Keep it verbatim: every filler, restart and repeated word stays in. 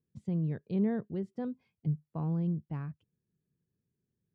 your inner wisdom and falling back